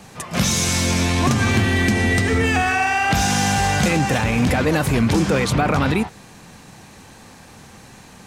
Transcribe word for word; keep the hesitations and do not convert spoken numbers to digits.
Entra en cadena cien punto es barra Madrid